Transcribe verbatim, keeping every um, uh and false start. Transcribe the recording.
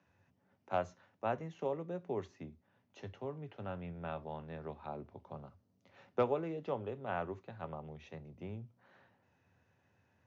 پس بعد این سوالو بپرسی چطور میتونم این موانع رو حل بکنم؟ به قول یه جمله معروف که هممون شنیدیم،